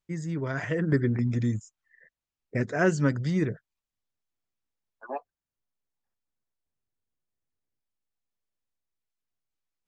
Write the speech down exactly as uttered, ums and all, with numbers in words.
بالانجليزي وهحل بالانجليزي. كانت ازمه كبيره.